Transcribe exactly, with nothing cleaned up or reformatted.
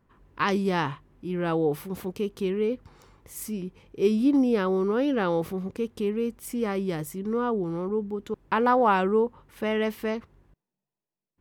àyà ìràwọ̀ funfun kékeré. C. Èyí ni àwòrán ìràwọ̀ funfun kékeré tí a yà sínú àwòrán róbótò aláwọ̀ aró fẹ́rẹ́fẹ́.